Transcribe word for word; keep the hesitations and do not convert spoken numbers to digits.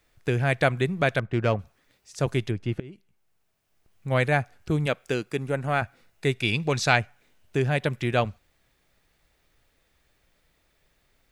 từ hai trăm đến ba trăm triệu đồng sau khi trừ chi phí. Ngoài ra, thu nhập từ kinh doanh hoa, cây kiểng bonsai từ hai trăm triệu đồng.